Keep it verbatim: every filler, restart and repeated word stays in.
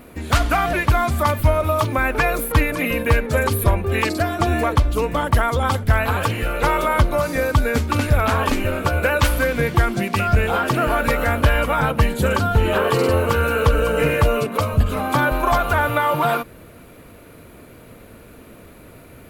Not because I follow my destiny, they pay some people. Chobakala Kaya, Kalagonye Neduya. Destiny can be delayed, but it can never be changed.